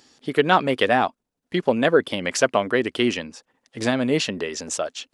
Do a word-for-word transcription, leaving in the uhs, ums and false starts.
He could not make it out. People never came except on great occasions, examination days and such.